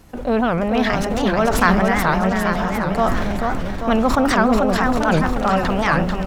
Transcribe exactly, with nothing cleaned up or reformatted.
เออถ้ามันไม่หายสักทีว่ารักษามันรักษามันรักษามันก็มันก็ค่อนข้างค่อนข้างอ่อนตอนทำงาน